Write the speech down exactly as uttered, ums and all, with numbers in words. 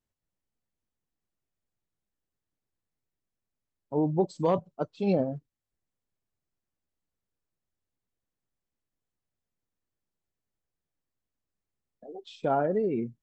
वो बुक्स बहुत अच्छी हैं। शायरी